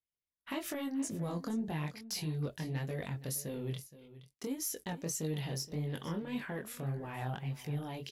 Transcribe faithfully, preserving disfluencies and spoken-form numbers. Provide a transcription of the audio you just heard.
Hi friends, welcome back to another episode. This episode has been on my heart for a while. I feel like